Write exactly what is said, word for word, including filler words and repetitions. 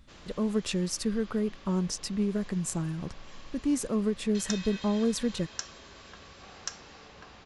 overtures to her great aunt to be reconciled, but these overtures had been always rejected.